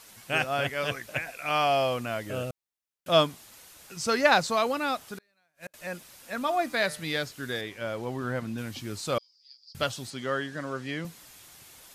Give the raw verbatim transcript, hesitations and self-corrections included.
like, I was like, that, oh, no, I get it. Uh, um, so, yeah, so I went out today, and and, and my wife asked me yesterday uh, while we were having dinner, she goes, so, special cigar you're going to review?